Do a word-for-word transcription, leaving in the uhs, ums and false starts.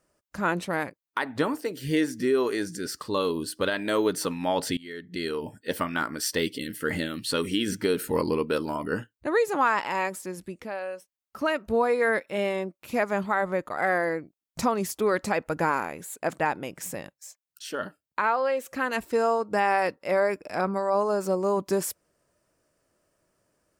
contract? I don't think his deal is disclosed, but I know it's a multi-year deal, if I'm not mistaken, for him. So he's good for a little bit longer. The reason why I asked is because Clint Boyer and Kevin Harvick are Tony Stewart type of guys, if that makes sense. Sure. I always kind of feel that Aric Almirola is a little dis